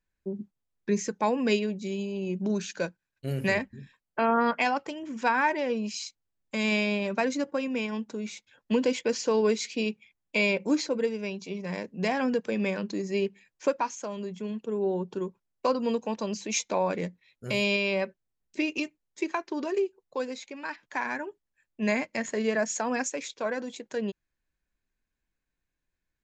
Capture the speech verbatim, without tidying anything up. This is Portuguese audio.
o principal meio de busca, né. Uhum. Hã, ela tem várias eh, vários depoimentos, muitas pessoas que, eh, os sobreviventes, né, deram depoimentos e foi passando de um para o outro, todo mundo contando sua história. Hum. Eh, fi e fica tudo ali, coisas que marcaram, né, essa geração, essa história do Titanic.